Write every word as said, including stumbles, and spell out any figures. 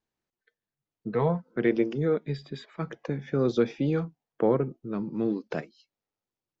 Do religio estis fakte filozofio por la multaj.